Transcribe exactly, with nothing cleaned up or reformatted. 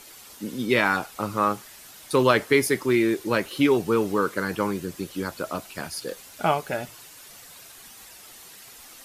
Yeah, uh-huh. So, like, basically, like, heal will work, and I don't even think you have to upcast it. Oh, okay.